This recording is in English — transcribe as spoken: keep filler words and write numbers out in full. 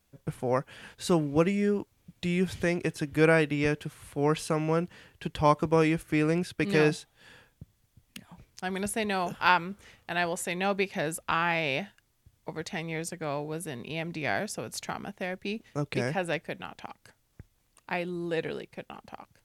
before. So what do you do you think it's a good idea to force someone to talk about your feelings? Because no, no. I'm going to say no. Um, and I will say no because I, over ten years ago, was in E M D R, so it's trauma therapy. Okay. Because I could not talk. I literally could not talk.